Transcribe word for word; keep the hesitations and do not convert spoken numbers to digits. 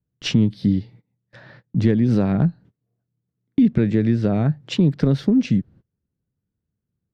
tinha que dialisar, e para dialisar tinha que transfundir.